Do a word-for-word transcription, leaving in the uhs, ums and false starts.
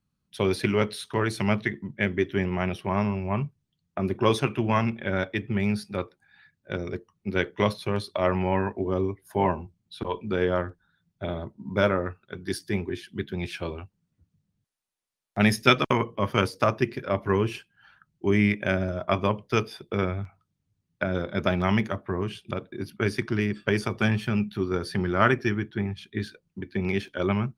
So the silhouette score is symmetric between minus one and one. And the closer to one, uh, it means that uh, the, the clusters are more well formed. So they are uh, better distinguished between each other. And instead of, of a static approach, we uh, adopted uh, a, a dynamic approach that is basically pays attention to the similarity between each, between each element